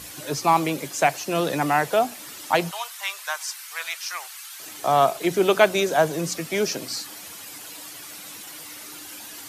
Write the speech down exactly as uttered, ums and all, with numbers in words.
Islam being exceptional in America. I don't think that's really true. Uh, if you look at these as institutions,